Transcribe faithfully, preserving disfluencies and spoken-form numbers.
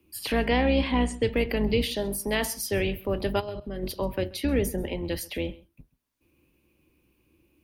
Stragari has the preconditions necessary for development of a tourism industry.